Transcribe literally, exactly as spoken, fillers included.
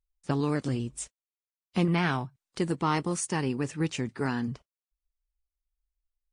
The Lord leads. And now, to the Bible study with Richard Grund.